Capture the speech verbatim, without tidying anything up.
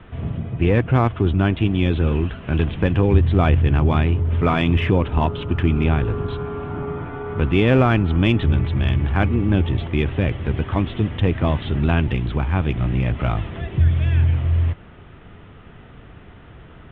The aircraft was nineteen years old and had spent all its life in Hawaii, flying short hops between the islands. But the airline's maintenance men hadn't noticed the effect that the constant takeoffs and landings were having on the aircraft.